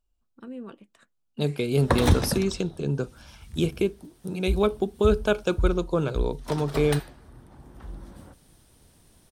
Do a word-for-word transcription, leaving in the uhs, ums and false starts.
A mí me molesta. Ok, entiendo, sí, sí entiendo. Y es que, mira, igual pu- puedo estar de acuerdo con algo, como que